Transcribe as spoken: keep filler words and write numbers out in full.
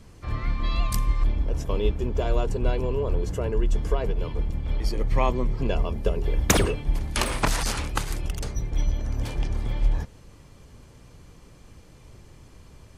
That's funny, it didn't dial out to nine one one. It was trying to reach a private number. Is it a problem? No, I'm done here.